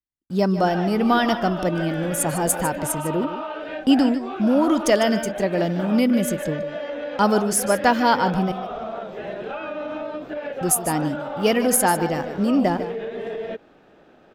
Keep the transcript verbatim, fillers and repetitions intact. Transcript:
ಎಂಬ ನಿರ್ಮಾಣ ಕಂಪನಿಯನ್ನು ಸಹ ಸ್ಥಾಪಿಸಿದರು, ಇದು ಮೂರು ಚಲನಚಿತ್ರಗಳನ್ನು ನಿರ್ಮಿಸಿತು. ಅವರು ಸ್ವತಃ ಅಭಿನಯಿಸಿದ ಹಿಂದೂಸ್ತಾನಿ ಎರಡು ಸಾವಿರ ನಿಂದ